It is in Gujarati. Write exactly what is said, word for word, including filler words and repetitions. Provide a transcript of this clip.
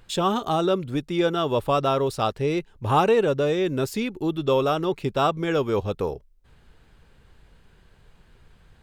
શાહ આલમ દ્વિતીયના વફાદારો સાથે ભારે હૃદયે નસીબ ઉદ દૌલાનો ખિતાબ મેળવ્યો હતો.